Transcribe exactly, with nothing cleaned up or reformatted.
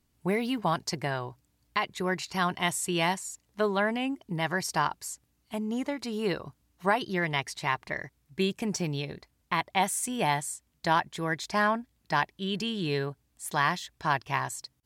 Where you want to go. At Georgetown S C S, the learning never stops. And neither do you. Write your next chapter. Be continued at scs.georgetown.edu slash podcast.